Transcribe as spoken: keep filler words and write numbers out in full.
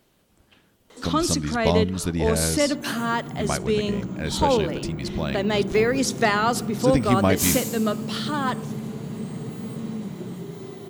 consecrated or set apart as being holy. They made various vows before God that set them apart.